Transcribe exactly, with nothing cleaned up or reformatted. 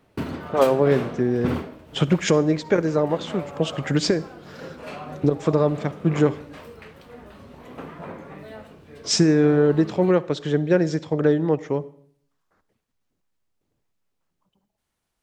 Ouais, en vrai, t'es- surtout que je suis un expert des arts martiaux, je pense que tu le sais. Donc faudra me faire plus dur. C'est euh, l'étrangleur, parce que j'aime bien les étrangler à une main, tu vois.